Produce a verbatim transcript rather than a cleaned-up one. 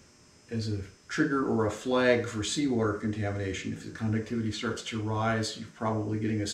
as a trigger or a flag for seawater contamination. If the conductivity starts to rise, you're probably getting a